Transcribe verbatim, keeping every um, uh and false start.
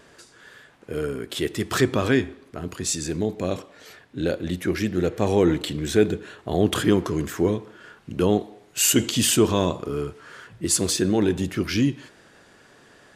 euh, qui a été préparée hein, précisément par la liturgie de la parole, qui nous aide à entrer encore une fois dans ce qui sera euh, essentiellement la liturgie,